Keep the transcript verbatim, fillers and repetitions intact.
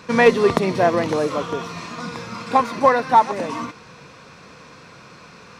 The major league teams have rain delays like this. Come support us, Copperhead.